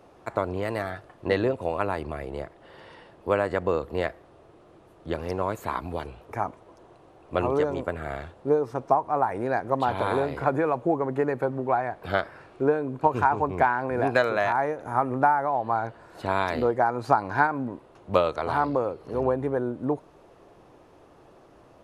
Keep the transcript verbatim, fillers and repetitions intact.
ตอนนี้นะในเรื่องของอะไหล่ใหม่เนี่ยเวลาจะเบิกเนี่ยอย่างน้อยสามวันครับมันจะมีปัญหาเรื่องสต็อกอะไหล่นี่แหละก็มาจากเรื่องที่เราพูดกันเมื่อกี้ใน เฟซบุ๊ก ไลฟ์อ่ะเรื่องพ่อค้าคนกลางนี่แหละสุดท้ายฮอนด้าก็ออกมาโดยการสั่งห้ามเบิกอะไรห้ามเบิกยกเว้นที่เป็นลูก